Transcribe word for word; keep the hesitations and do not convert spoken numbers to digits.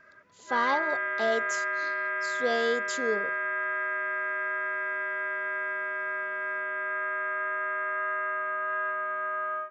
five eight three two.